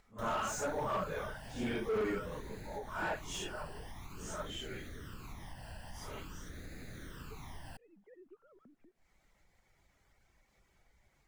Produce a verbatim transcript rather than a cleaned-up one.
まあ朝ごはんでは昼と夜の分も、はい、一緒なので、さん種類。そうですね。